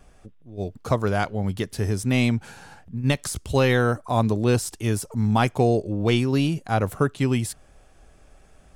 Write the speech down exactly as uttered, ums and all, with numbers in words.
we'll cover that when we get to his name. Next player on the list is Michael Whaley out of Hercules